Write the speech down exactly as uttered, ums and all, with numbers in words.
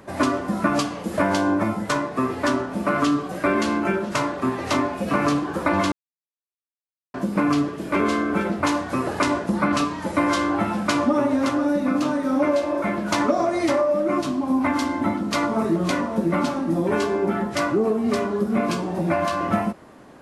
Gloria, gloria, gloria.